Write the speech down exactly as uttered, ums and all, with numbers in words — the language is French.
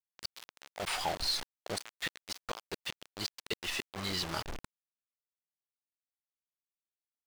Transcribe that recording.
en France, constitue l'histoire des féministes et du féminisme.